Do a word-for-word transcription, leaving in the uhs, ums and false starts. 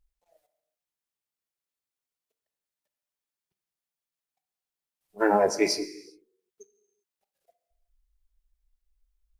Ah, sì, sì.